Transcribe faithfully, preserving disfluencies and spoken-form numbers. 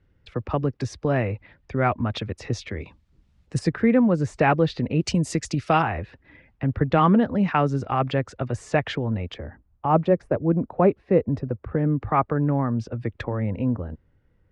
for public display throughout much of its history. The secretum was established in eighteen sixty-five and predominantly houses objects of a sexual nature, objects that wouldn't quite fit into the prim, proper norms of Victorian England.